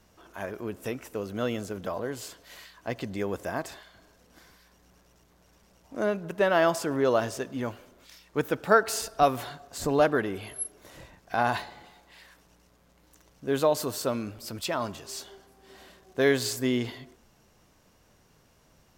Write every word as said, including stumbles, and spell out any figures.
I would think those millions of dollars, I could deal with that. Uh, but then I also realized that, you know, with the perks of celebrity, uh, there's also some, some challenges. There's the